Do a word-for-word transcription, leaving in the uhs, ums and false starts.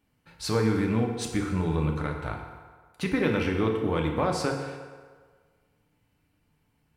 Свою вину спихнула на крота. Теперь она живет у Алибаса